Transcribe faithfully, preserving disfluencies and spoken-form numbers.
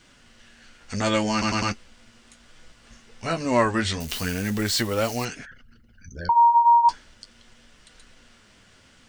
Another one. What happened to our original plane? Anybody see where that went? That